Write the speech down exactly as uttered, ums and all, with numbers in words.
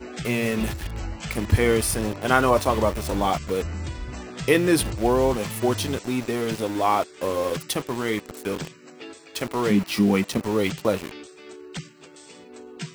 in comparison, and I know I talk about this a lot, but in this world, unfortunately, there is a lot of temporary fulfillment, temporary joy, temporary pleasure.